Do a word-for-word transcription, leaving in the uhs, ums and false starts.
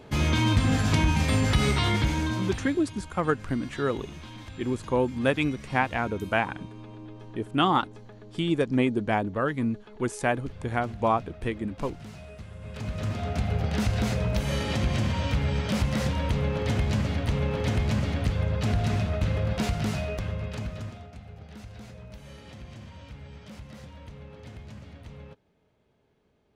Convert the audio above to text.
The trick was discovered prematurely. It was called letting the cat out of the bag. If not, he that made the bad bargain was said to have bought a pig in a poke.